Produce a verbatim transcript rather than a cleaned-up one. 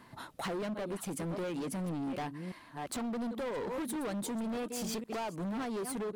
관련법이 제정될 예정입니다. 정부는 또 호주 원주민의 지식과 문화예술을